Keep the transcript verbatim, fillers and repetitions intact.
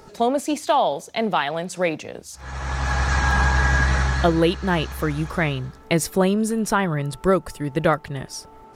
Diplomacy stalls and violence rages. A late night for Ukraine as flames and sirens broke through the darkness.